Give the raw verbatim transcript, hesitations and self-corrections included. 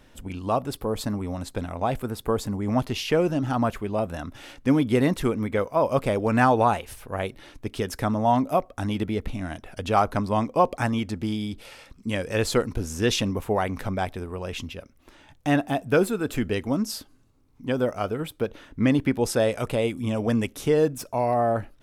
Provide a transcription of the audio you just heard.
We love this person. We want to spend our life with this person. We want to show them how much we love them. Then we get into it and we go, oh, okay, well now life, right? The kids come along, oh, I need to be a parent. A job comes along, oh, I need to be, you know, at a certain position before I can come back to the relationship. And uh, those are the two big ones. You know, there are others, but many people say, okay, you know, when the kids are